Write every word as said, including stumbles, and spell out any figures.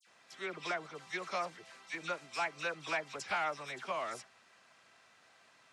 Scared of black because real cars, there's nothing like nothing black but tires on their cars.